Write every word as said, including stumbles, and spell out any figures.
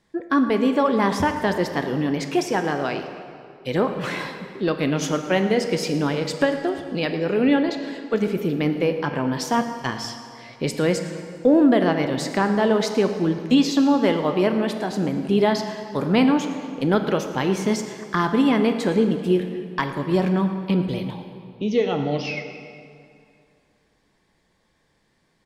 Han pedido las actas de estas reuniones. ¿Qué se ha hablado ahí? Pero lo que nos sorprende es que si no hay expertos, ni ha habido reuniones, pues difícilmente habrá unas actas. Esto es un verdadero escándalo, este ocultismo del gobierno, estas mentiras, por menos en otros países habrían hecho dimitir al gobierno en pleno. Y llegamos